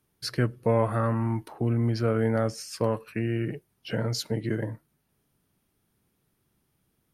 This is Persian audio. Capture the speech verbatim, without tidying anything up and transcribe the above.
که با هم پول میذارین از ساقی جنس میگیرین.